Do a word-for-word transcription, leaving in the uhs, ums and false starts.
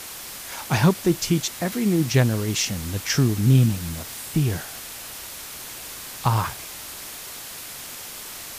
I hope they teach every new generation the true meaning of fear. I